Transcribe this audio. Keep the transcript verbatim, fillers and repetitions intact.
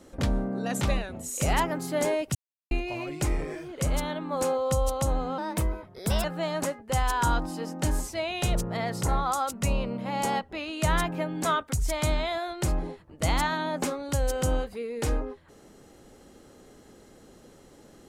Let's dance. I can take it oh, yeah. anymore. Living without is the same as not being happy. I cannot pretend that I don't love you.